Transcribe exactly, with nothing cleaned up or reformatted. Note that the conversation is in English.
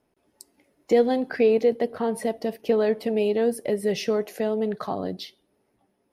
Dillon created the concept of Killer Tomatoes as a short film in college.